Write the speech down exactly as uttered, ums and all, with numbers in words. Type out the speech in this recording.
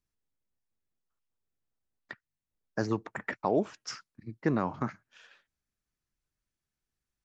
Also gekauft, genau.